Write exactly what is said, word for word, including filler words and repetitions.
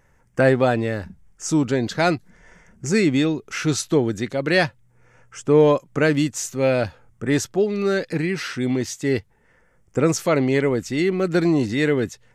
Тайваня Су Чжэньчхан заявил шестого декабря, что правительство преисполнено решимости трансформировать и модернизировать